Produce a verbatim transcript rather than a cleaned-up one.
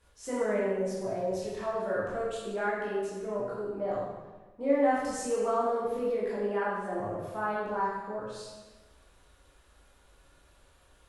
Simmering in this way, Mister Tulliver approached the yard gates of Dorlcote Mill, near enough to see a well-known figure coming out of them on a fine black horse.